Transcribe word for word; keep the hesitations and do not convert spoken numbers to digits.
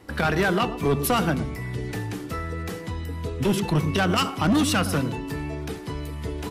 कार्याला प्रोत्साहन, दुष्कृत्याला अनुशासन,